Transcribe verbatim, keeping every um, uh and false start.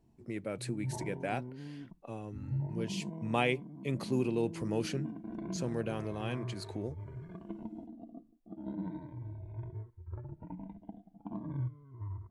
Took me about two weeks to get that, um, which might include a little promotion somewhere down the line, which is cool.